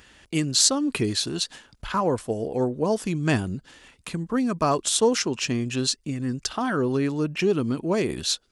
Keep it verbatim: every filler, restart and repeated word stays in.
In some cases, powerful or wealthy men can bring about social changes in entirely legitimate ways.